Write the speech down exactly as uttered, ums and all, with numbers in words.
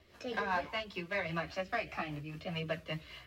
Take it. Uh, thank you very much. That's very kind of you, Timmy, but uh,